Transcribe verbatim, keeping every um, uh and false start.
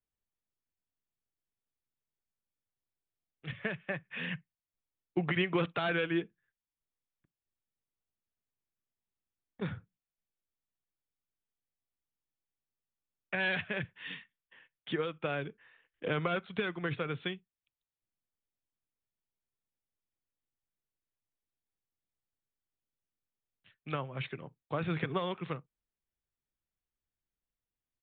O gringo otário ali. É, que otário. É, mas tu tem alguma história assim? Não, acho que não. Quase certeza que não. Não, não, que foi não.